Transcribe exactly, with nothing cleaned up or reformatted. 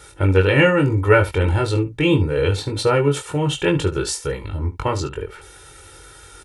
And that Aaron Grafton hasn't been there since I was forced into this thing, I'm positive.